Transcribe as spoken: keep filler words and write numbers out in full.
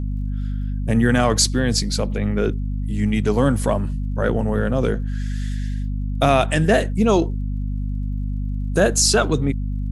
and you're now experiencing something that you need to learn from, right, one way or another. Uh, and that, you know, that set with me